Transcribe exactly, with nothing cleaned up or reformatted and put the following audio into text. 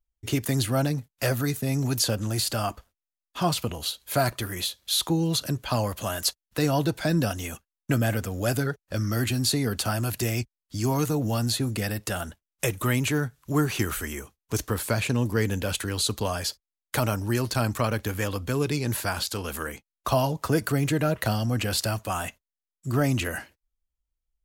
To keep things running, everything would suddenly stop. Hospitals, factories, schools, and power plants, they all depend on you. No matter the weather, emergency, or time of day, you're the ones who get it done. At Grainger, we're here for you with professional-grade industrial supplies. Count on real-time product availability and fast delivery. Call, click Grainger dot com, or just stop by. Grainger,